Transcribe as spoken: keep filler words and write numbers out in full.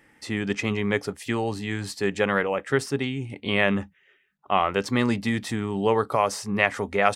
to the changing mix of fuels used to generate electricity, and uh, that's mainly due to lower cost natural gas